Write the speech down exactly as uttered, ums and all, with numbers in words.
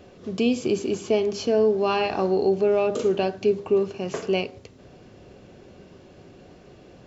This is essential why our overall productive growth has lagged